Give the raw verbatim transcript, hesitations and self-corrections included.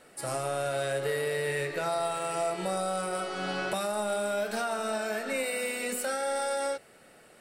सारे गा मा पा धा नि सा